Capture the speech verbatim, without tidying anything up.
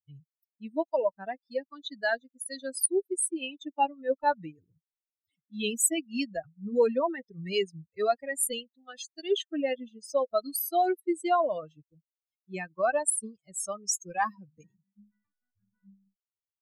E vou colocar aqui a quantidade que seja suficiente para o meu cabelo. E em seguida, no olhômetro mesmo, eu acrescento umas três colheres de sopa do soro fisiológico. E agora sim é só misturar bem.